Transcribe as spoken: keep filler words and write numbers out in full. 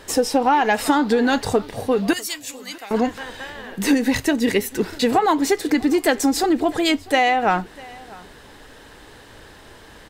Ce sera à la fin de notre pro deuxième journée pardon, de l'ouverture du resto. J'ai vraiment apprécié toutes les petites attentions du propriétaire.